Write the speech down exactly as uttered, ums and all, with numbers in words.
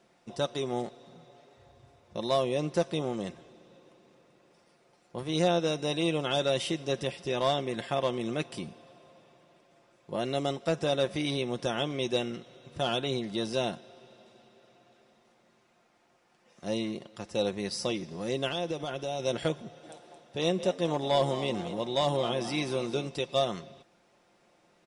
ينتقم الله ينتقم منه. وفي هذا دليل على شدة احترام الحرم المكي، وأن من قتل فيه متعمدا فعليه الجزاء، أي قتل فيه الصيد، وإن عاد بعد هذا الحكم فينتقم الله منه، والله عزيز ذو انتقام.